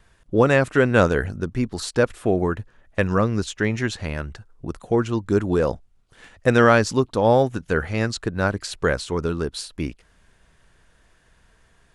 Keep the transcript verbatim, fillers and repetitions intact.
One after another, the people stepped forward and wrung the stranger's hand with cordial goodwill, and their eyes looked all that their hands could not express or their lips speak.